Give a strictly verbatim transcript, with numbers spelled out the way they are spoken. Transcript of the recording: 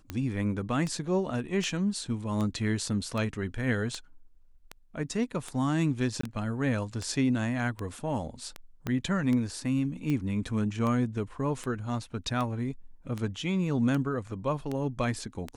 Leaving the bicycle at Isham's, who volunteers some slight repairs, I take a flying visit by rail to see Niagara Falls, returning the same evening to enjoy the proffered hospitality of a genial member of the Buffalo Bicycle Club.